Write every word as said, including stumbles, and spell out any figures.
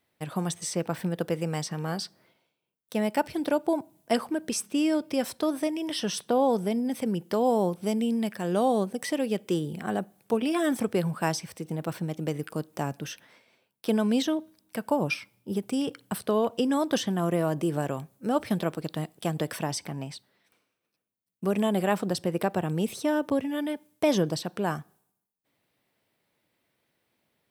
ερχόμαστε σε επαφή με το παιδί μέσα μας και με κάποιον τρόπο έχουμε πιστεί ότι αυτό δεν είναι σωστό, δεν είναι θεμιτό, δεν είναι καλό, δεν ξέρω γιατί. Αλλά πολλοί άνθρωποι έχουν χάσει αυτή την επαφή με την παιδικότητά τους. Και νομίζω κακώς, γιατί αυτό είναι όντως ένα ωραίο αντίβαρο, με όποιον τρόπο και, το, και αν το εκφράσει κανείς. Μπορεί να είναι γράφοντας παιδικά παραμύθια, μπορεί να είναι παίζοντας απλά.